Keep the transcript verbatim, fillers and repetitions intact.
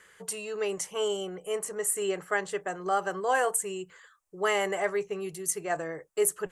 do you maintain intimacy and friendship and love and loyalty when everything you do together is put